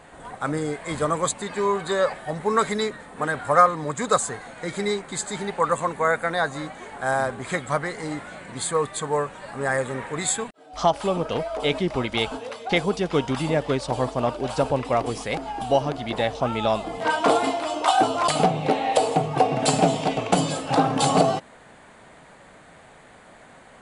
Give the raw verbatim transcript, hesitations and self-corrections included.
আমি এই জনগোষ্ঠীটোৰ যে সম্পূৰ্ণখিনি মানে ভঁৰাল মজুত আছে এইখিনি কৃষ্টিখিনি প্ৰদৰ্শন কৰাৰ কাৰণে আজি বিশেষভাৱে এই বিশ্ব উৎসৱৰ আমি আয়োজন কৰিছোঁ। হাফলঙতো একেই পৰিৱেশ। শেহতীয়াকৈ দুদিনীয়াকৈ চহৰখনত উদযাপন কৰা হৈছে বহাগী বিদায় সন্মিলন।